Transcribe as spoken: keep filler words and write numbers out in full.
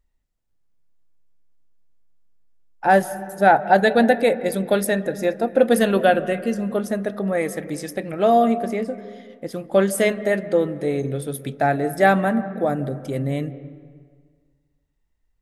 Haz, o sea, haz de cuenta que es un call center, ¿cierto? Pero pues en lugar de que es un call center como de servicios tecnológicos y eso, es un call center donde los hospitales llaman cuando tienen